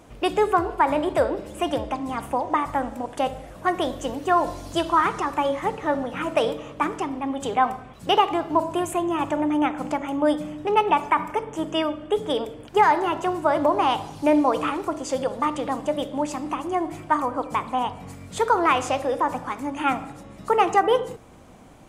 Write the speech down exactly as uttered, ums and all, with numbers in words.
Để tư vấn và lên ý tưởng xây dựng căn nhà phố ba tầng một trệt, hoàn thiện chỉnh chu, chìa khóa trao tay hết hơn mười hai tỷ tám trăm năm mươi triệu đồng. Để đạt được mục tiêu xây nhà trong năm hai nghìn không trăm hai mươi, Minh Anh đã tập cách chi tiêu, tiết kiệm. Do ở nhà chung với bố mẹ nên mỗi tháng cô chỉ sử dụng ba triệu đồng cho việc mua sắm cá nhân và hội họp bạn bè. Số còn lại sẽ gửi vào tài khoản ngân hàng. Cô nàng cho biết